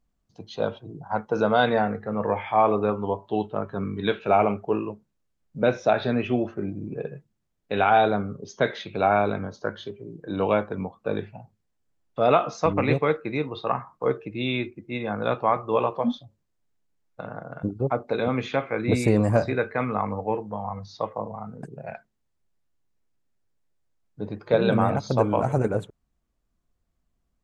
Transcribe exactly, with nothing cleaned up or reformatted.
استكشافي. حتى زمان يعني كان الرحالة زي ابن بطوطة كان بيلف العالم كله بس عشان يشوف ال- العالم، استكشف العالم، استكشف اللغات المختلفة. فلا، السفر ليه بالظبط. فوائد كتير بصراحة، فوائد كتير كتير يعني لا تعد ولا تحصى. آه، بالظبط. حتى الإمام الشافعي بس ليه يعني قصيدة كاملة عن الغربة وعن السفر وعن ال... بتتكلم عن يعني احد ال- السفر. احد الاسباب